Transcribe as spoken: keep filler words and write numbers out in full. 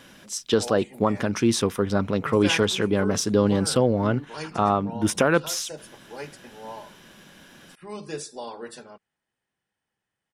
It's just like one country. So, for example, in Croatia, or Serbia, or Macedonia, and so on, um, the startups... Right and wrong through this law written on